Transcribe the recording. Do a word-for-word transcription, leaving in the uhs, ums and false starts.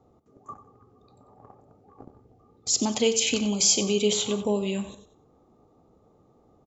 смотреть фильм из сибири с любовью.